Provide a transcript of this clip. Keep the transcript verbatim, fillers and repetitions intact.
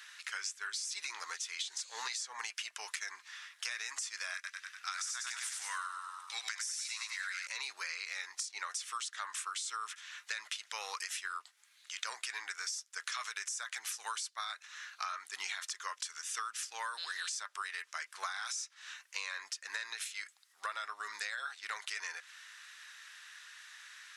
because there's seating limitations. Only so many people can get into that uh, second floor open seating area anyway, and you know it's first come, first serve. Then people, if you're you don't get into this the coveted second floor spot, um, then you have to go up to the third floor where you're separated by glass, and and then if you run out of room there, you don't get in it.